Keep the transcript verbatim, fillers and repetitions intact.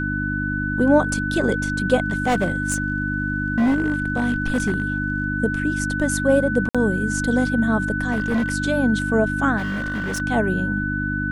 We want to kill it to get the feathers." Moved by pity, the priest persuaded the boys to let him have the kite in exchange for a fan that he was carrying.